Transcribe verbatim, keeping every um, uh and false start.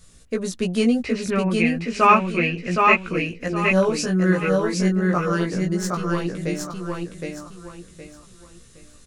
It was beginning to, it was beginning to softly and softly, and the hills and the hills and behind it, misty white veil.